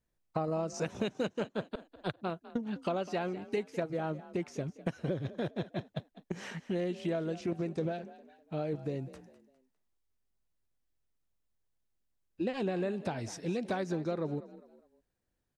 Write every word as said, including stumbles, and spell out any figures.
خلاص. خلاص يا عم، تكسب يا عم تكسب. ماشي يلا شوف انت بقى. اه ابدأ انت. لا لا لا، اللي انت عايز اللي انت عايزه نجربه.